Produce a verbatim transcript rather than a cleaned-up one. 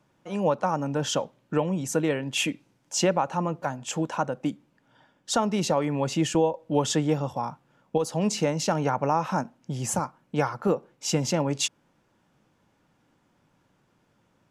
因我大能的手容以色列人去，且把他们赶出他的地。上帝晓谕摩西说：我是耶和华，我从前向亚伯拉罕、以撒、雅各显现为